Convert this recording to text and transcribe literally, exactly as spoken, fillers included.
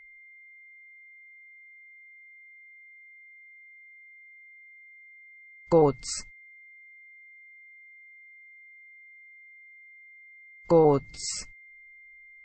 Goats. Goats.